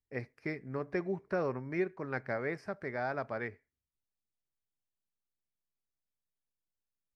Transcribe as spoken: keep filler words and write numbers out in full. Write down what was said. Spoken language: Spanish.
Es que no te gusta dormir con la cabeza pegada a la pared.